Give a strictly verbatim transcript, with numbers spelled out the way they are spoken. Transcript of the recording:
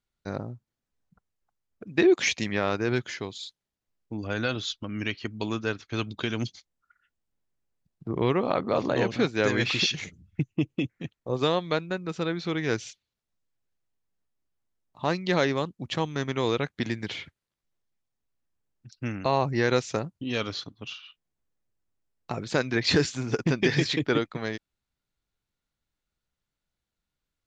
Ya. Deve kuşu diyeyim ya. Deve kuşu olsun. Allah helal olsun. Ben mürekkep balığı derdim ya da bu kalemun. Doğru abi. Vallahi Doğru. yapıyoruz ya bu Deve işi. kuşu. O zaman benden de sana bir soru gelsin. Hangi hayvan uçan memeli olarak bilinir? Hmm. A. Yarasa. Yarısıdır. Abi sen direkt çözdün zaten. Diğer şıkları okumaya.